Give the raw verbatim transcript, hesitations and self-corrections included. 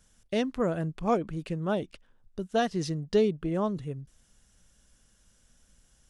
Emperor and Pope he can make, but that is indeed beyond him.